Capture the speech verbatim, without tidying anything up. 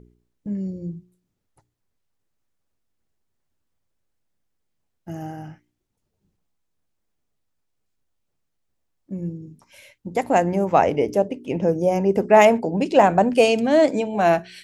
Ừ. À, ừ. Chắc là như vậy để cho tiết kiệm thời gian đi. Thực ra em cũng biết làm bánh kem á, nhưng mà